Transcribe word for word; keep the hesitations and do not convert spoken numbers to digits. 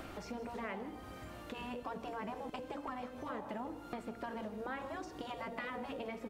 rural, que continuaremos este jueves cuatro en el sector de Los Maños y en la tarde en el sector